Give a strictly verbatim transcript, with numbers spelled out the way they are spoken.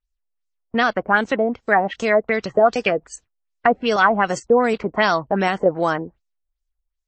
Not the confident, brash character to sell tickets. I feel I have a story to tell, a massive one.